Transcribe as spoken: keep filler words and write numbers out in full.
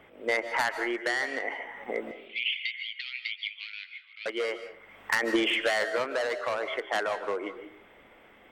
تقریبا اندیش‌ورزان برای کاهش سلام‌رویی